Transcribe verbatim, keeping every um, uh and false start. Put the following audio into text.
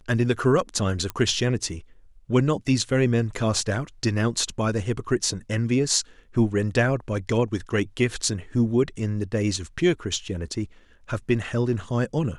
And in the corrupt times of Christianity, were not these very men cast out, denounced by the hypocrites and envious, who were endowed by God with great gifts, and who would, in the days of pure Christianity, have been held in high honour?